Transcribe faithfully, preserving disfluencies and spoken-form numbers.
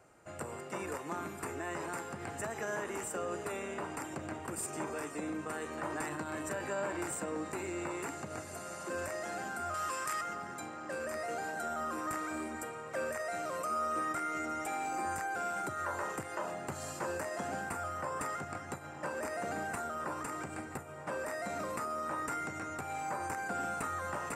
Tiro mang phải này ha jaga di saute kuski bay din bay này ha jaga di saute